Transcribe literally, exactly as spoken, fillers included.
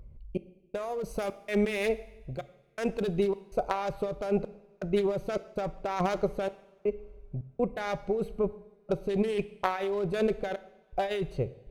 नव समय में गणतंत्र दिवस आ स्वतंत्रता दिवसक सप्ताहक संग दूटा पुष्प प्रदर्शनीक आयोजन करैत अछि।